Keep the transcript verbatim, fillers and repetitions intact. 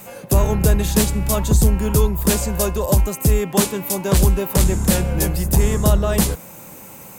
Warum deine schlechten Punches ungelogen fressen? Weil du auch das Teebeuteln von der Runde von dem Pen nimmst. Die Themen allein